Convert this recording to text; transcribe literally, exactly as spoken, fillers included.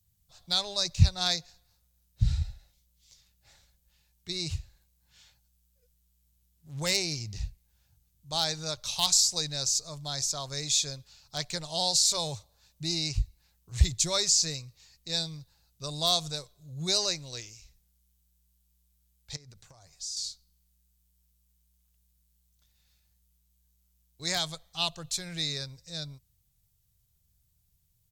Not only can I be weighed by the costliness of my salvation, I can also be rejoicing in the love that willingly paid the price. We have an opportunity in, in